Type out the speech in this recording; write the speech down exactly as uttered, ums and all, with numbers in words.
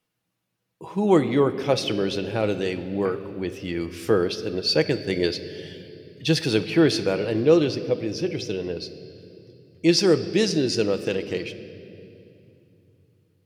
Who are your customers and how do they work with you first? And the second thing is, just because I'm curious about it, I know there's a company that's interested in this. Is there a business in authentication?